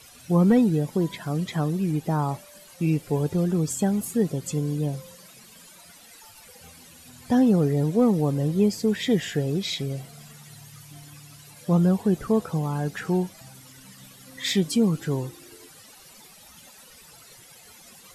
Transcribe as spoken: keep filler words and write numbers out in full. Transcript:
我们也会常常遇到与博多禄相似的经验。当有人问我们耶稣是谁时，我们会脱口而出，是救主。